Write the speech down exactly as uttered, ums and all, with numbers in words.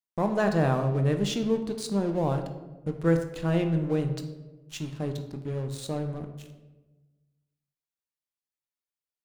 From that hour, whenever she looked at Snow White, her breath came and went. She hated the girl so much.